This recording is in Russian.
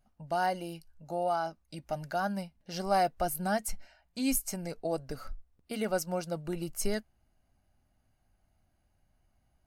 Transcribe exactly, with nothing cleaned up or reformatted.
Бали, Гоа и Панганы, желая познать истинный отдых. Или, возможно, были те,